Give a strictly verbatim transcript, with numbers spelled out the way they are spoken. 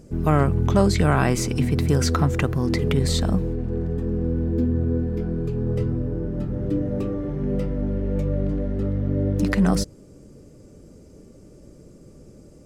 or close your eyes if it feels comfortable to do so. You can also